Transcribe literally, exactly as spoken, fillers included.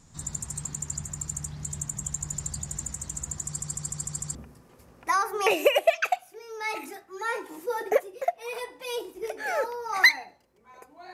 That was me. my, my foot in the door.